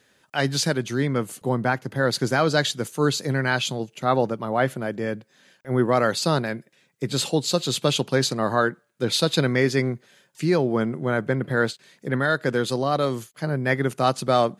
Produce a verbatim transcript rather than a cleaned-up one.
I just had a dream of going back to Paris because that was actually the first international travel that my wife and I did. And we brought our son, and it just holds such a special place in our heart. There's such an amazing feel when, when I've been to Paris. In America, there's a lot of kind of negative thoughts about